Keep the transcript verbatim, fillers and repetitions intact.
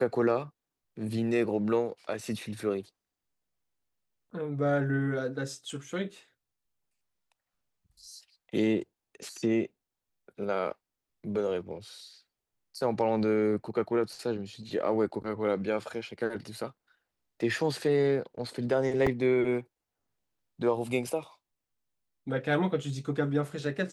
Coca-Cola, vinaigre blanc, acide sulfurique. Euh, bah, le, l'acide sulfurique. Et c'est la bonne réponse. Tu sais, en parlant de Coca-Cola, tout ça, je me suis dit, ah ouais, Coca-Cola bien frais, chacal, tout ça. T'es chaud, on se fait, on se fait le dernier live de, de Harouf Gangstar? Bah, carrément, quand tu dis Coca bien frais chacal,